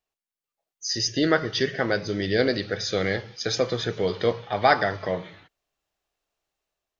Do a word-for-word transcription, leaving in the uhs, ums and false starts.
Si stima che circa mezzo milione di persone sia stato sepolto a Vagan'kov.